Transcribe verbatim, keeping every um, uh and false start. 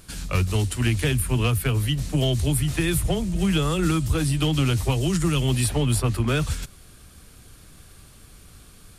Dans tous les cas, il faudra faire vite pour en profiter. Franck Brulin, le président de la Croix-Rouge de l'arrondissement de Saint-Omer,